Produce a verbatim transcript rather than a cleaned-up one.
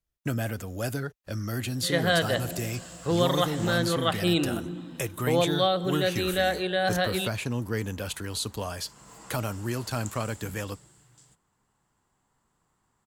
No matter the weather, emergency, or time of day, you're the ones who get it done. At Grainger, we're here for you with professional-grade industrial supplies. Count on real-time product available.